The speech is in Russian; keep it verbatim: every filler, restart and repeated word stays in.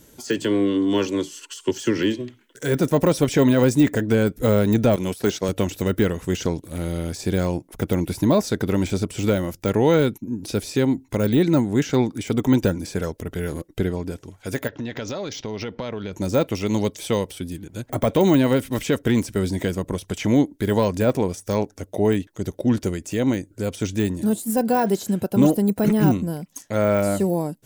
С этим можно всю жизнь. Этот вопрос вообще у меня возник, когда я э, недавно услышал о том, что, во-первых, вышел э, сериал, в котором ты снимался, который мы сейчас обсуждаем, а второе, совсем параллельно вышел еще документальный сериал про Перевал, Перевал Дятлова. Хотя, как мне казалось, что уже пару лет назад уже, ну вот, все обсудили, да? А потом у меня вообще, в принципе, возникает вопрос, почему Перевал Дятлова стал такой какой-то культовой темой для обсуждения? Ну, очень загадочно, потому ну, что непонятно все.